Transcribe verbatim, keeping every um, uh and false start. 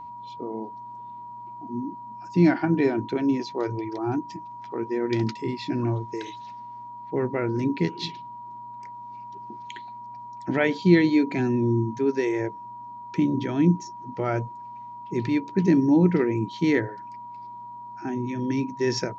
So um, I think one hundred twenty is what we want for the orientation of the four-bar linkage. Right here you can do the pin joint, but if you put the motor in here and you make this a